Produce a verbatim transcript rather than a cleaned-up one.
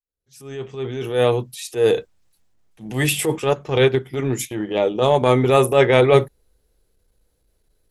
Yatırımcılığı yapılabilir veyahut işte bu iş çok rahat paraya dökülürmüş gibi geldi ama ben biraz daha galiba